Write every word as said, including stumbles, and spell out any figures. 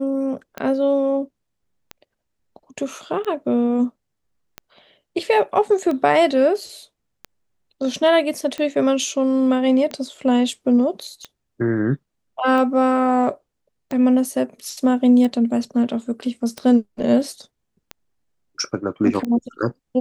Hm, Also, gute Frage. Ich wäre offen für beides. Also schneller geht es natürlich, wenn man schon mariniertes Fleisch benutzt. Mhm. Aber wenn man das selbst mariniert, dann weiß man halt auch wirklich, was drin ist. Schmeckt Dann natürlich auch kann man gut, sich ne?